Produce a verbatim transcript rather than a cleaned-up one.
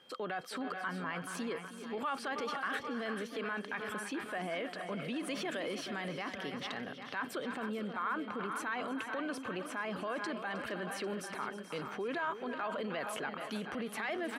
oder Zug an mein Ziel? Worauf sollte ich achten, wenn sich jemand aggressiv verhält? Und wie sichere ich meine Wertgegenstände? Dazu informieren Bahn, Polizei und Bundespolizei heute beim Präventionstag in Fulda und auch in Wetzlar. Die Polizei will